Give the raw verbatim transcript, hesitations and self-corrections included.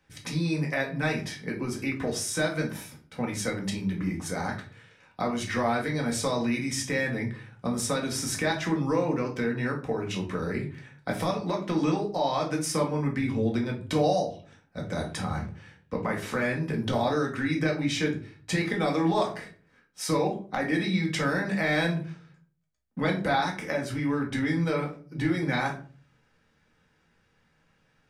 fifteen at night. It was April seventh, twenty seventeen to be exact. I was driving and I saw a lady standing on the side of Saskatchewan Road out there near Portage la Prairie. I thought it looked a little odd that someone would be holding a doll at that time, but my friend and daughter agreed that we should take another look. So I did a U-turn and went back as we were doing the doing that.